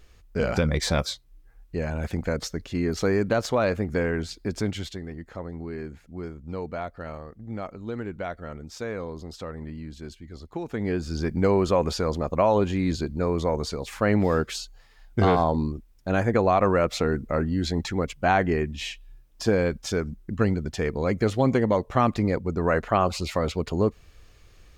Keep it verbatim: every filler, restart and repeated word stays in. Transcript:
Yeah. If that makes sense. Yeah, and I think that's the key. It's like, that's why I think there's, it's interesting that you're coming with, with no background, not limited background in sales and starting to use this, because the cool thing is, is it knows all the sales methodologies, it knows all the sales frameworks. Mm-hmm. Um, and I think a lot of reps are, are using too much baggage to, to bring to the table. Like there's one thing about prompting it with the right prompts as far as what to look